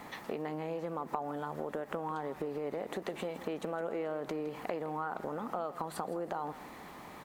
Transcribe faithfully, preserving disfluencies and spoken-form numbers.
ဒီနိုင်ငံရေးတွေမှာပါဝင်လာဖို့အတွက်တွန်းအားတွေပေးခဲ့တယ်အထူးသဖြင့်ဒီကျမတို့ဒီအဲ့တုန်းကပေါ့နော်အခေါင်းဆောင်ဦးတောင်